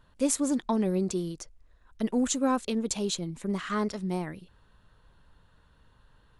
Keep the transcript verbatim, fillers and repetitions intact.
This was an honor indeed, an autographed invitation from the hand of Mary.